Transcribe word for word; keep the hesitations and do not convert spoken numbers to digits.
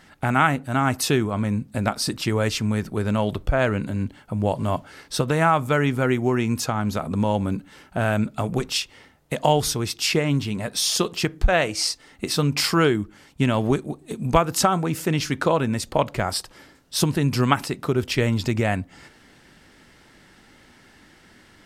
And I and I too, I'm in, in that situation with, with an older parent and, and whatnot. So they are very, very worrying times at the moment, um, which it also is changing at such a pace. It's untrue. You know, we, we, by the time we finish recording this podcast, something dramatic could have changed again.